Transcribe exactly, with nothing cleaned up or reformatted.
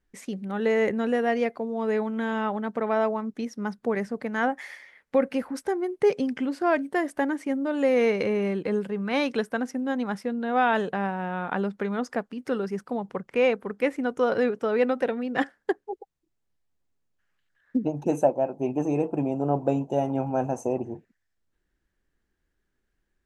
Sí, no le, no le daría como de una, una probada a One Piece, más por eso que nada. Porque justamente incluso ahorita están haciéndole el, el remake, le están haciendo animación nueva al- a, a los primeros capítulos y es como, ¿por qué? ¿Por qué si no to- eh, todavía no termina? Tienen que sacar, tienen que seguir exprimiendo unos veinte años más la serie.